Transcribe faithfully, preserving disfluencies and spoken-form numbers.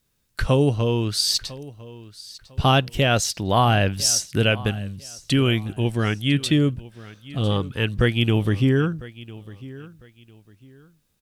co-host, co-host podcast lives podcast that I've been lives, doing lives, over on YouTube, over on YouTube um, and bringing over here. Bringing over here.